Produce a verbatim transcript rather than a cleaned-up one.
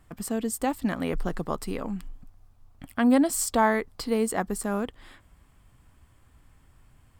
episode is definitely applicable to you. I'm going to start today's episode